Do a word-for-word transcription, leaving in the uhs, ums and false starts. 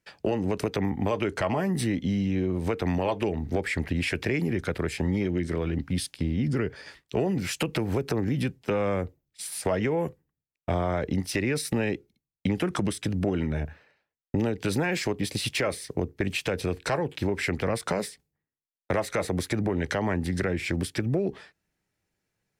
Он вот в этом молодой команде и в этом молодом, в общем-то, еще тренере, который еще не выиграл Олимпийские игры, он что-то в этом видит а, свое а, интересное и не только баскетбольное. Но ты знаешь, вот если сейчас вот перечитать этот короткий, в общем-то, рассказ, рассказ о баскетбольной команде, играющей в баскетбол,